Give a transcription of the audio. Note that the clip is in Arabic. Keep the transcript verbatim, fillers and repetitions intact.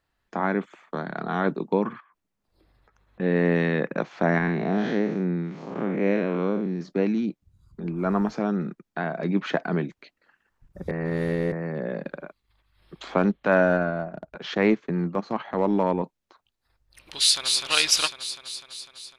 انت عارف انا قاعد ايجار. آه، فيعني آه، بالنسبه لي اللي انا مثلا اجيب شقه ملك. آه، فانت شايف ان ده صح ولا غلط؟ بص انا من رايي صراحه